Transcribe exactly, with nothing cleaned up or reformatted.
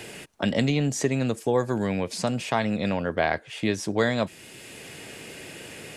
An Indian sitting in the floor of a room with sun shining in on her back. She is wearing a